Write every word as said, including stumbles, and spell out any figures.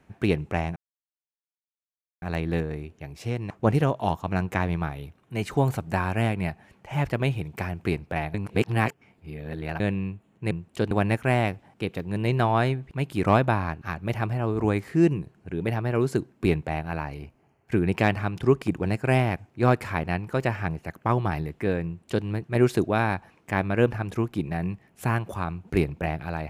เปลี่ยนแปลงอะไรเลยอย่างเช่นวันที่เราออกกำลังกายใหม่ๆในช่วงสัปดาห์แรกเนี่ยแทบจะไม่เห็นการเปลี่ยนแปลงเล็กน้อยเงินจนวันแรกๆเก็บจากเงินน้อยๆไม่กี่ร้อยบาทอาจไม่ทำให้เรารวยขึ้นหรือไม่ทำให้เรารู้สึกเปลี่ยนแปลงอะไรหรือในการทำธุรกิจวันแรกๆยอดขายนั้นก็จะห่างจากเป้าหมายเหลือเกินจนไม่รู้สึกว่าการมาเริ่มทำธุรกิจนั้นสร้างความเปลี่ยนแปลงอะไร